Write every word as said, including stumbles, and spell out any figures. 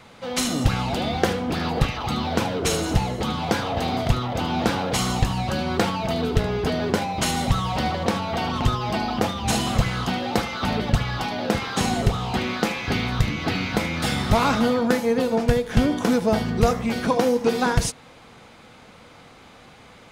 By her ringing, it'll make her quiver. Lucky cold, the last